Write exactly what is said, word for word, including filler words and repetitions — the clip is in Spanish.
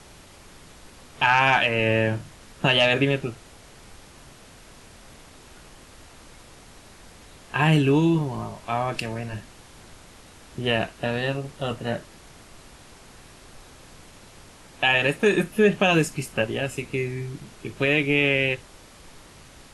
Ah, eh... Ay, a ver, dime tú. Ah, el humo. Ah, qué buena. Ya, a ver, otra. A ver, este, este es para despistar, ¿ya? Así que, que puede que